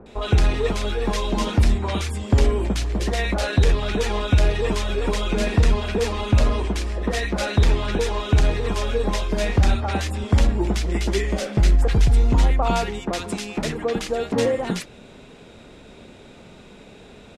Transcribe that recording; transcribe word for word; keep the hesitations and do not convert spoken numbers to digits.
Party, party, everybody just